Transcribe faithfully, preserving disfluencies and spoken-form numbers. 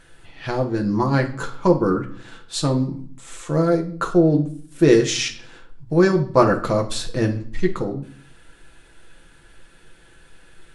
have in my cupboard some fried cold fish, boiled buttercups, and pickled